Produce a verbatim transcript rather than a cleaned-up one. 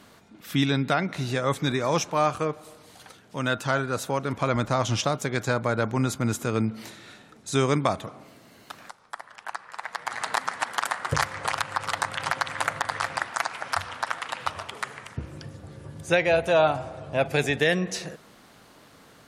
Vielen Dank. Ich eröffne die Aussprache und erteile das Wort dem Parlamentarischen Staatssekretär bei der Bundesministerin Sören Bartol. Sehr geehrter Herr Präsident,